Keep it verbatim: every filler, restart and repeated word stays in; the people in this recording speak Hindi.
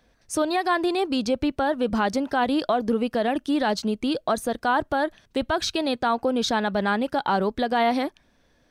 सोनिया गांधी ने बीजेपी पर विभाजनकारी और ध्रुवीकरण की राजनीति और सरकार पर विपक्ष के नेताओं को निशाना बनाने का आरोप लगाया है।